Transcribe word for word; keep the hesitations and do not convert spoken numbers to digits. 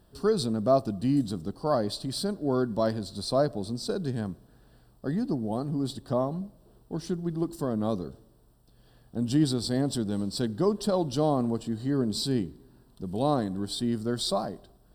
prison about the deeds of the Christ, he sent word by his disciples and said to him, "Are you the one who is to come, or should we look for another?" And Jesus answered them and said, "Go tell John what you hear and see. The blind receive their sight,